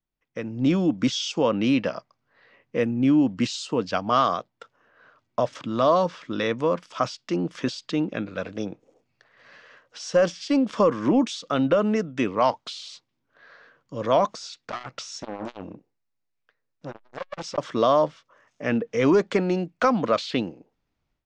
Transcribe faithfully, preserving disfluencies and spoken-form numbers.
a new Vishwa Nida, a new Vishwa Jamaat of love, labor, fasting, feasting, and learning, searching for roots underneath the rocks. Rocks start singing. Rivers of love and awakening come rushing.